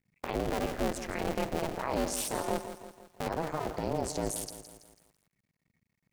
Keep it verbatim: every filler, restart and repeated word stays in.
anybody who's trying to give me advice, so the other whole thing is just